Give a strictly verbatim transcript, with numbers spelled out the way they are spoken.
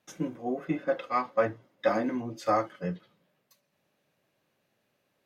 Profivertrag bei Dinamo Zagreb.